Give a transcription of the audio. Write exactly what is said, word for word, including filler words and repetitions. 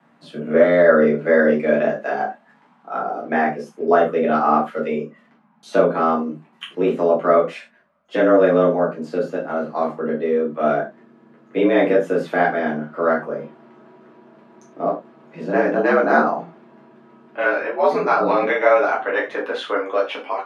It's very, very good at that. Uh, Mac is likely going to opt for the SOCOM lethal approach. Generally a little more consistent, not as awkward to do, but B-Man gets this Fat Man correctly. Oh, he doesn't have it now. Uh, it wasn't that long ago that I predicted the swim glitch apocalypse.